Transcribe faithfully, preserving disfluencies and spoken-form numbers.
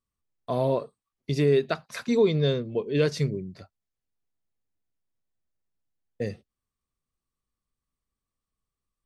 어, 이제 딱 사귀고 있는 뭐 여자친구입니다. 네.